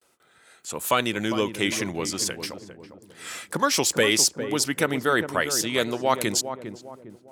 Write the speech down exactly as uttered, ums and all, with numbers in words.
So finding a new location was essential. Commercial space was becoming very pricey, and the walk-ins